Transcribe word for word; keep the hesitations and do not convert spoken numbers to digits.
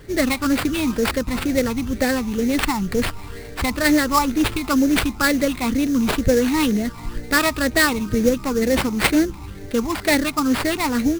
De reconocimientos que preside la diputada Vilonia Santos se trasladó al Distrito Municipal del Carril, municipio de Jaina, para tratar el proyecto de resolución que busca reconocer a la Junta